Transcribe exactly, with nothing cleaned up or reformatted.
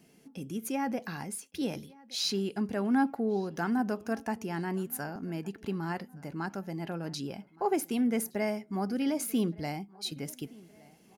Ediția de azi, pieli. Și împreună cu doamna doctor Tatiana Niță, medic primar dermatovenerologie, povestim despre modurile simple și deschid